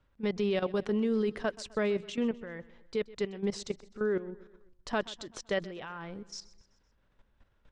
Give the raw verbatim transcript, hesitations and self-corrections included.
Medea, with a newly cut spray of juniper dipped in a mystic brew, touched its deadly eyes.